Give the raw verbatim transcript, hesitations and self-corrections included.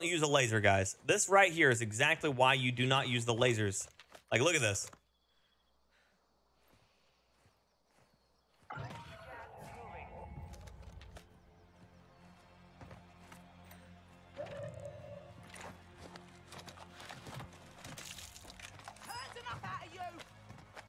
use a laser, guys. This right here is exactly why you do not use the lasers. Like, look at this.